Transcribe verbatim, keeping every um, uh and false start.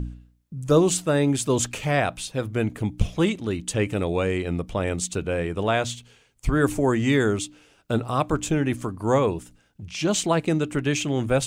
Those things, those caps have been completely taken away in the plans today. The last three or four years, an opportunity for growth, just like in the traditional investment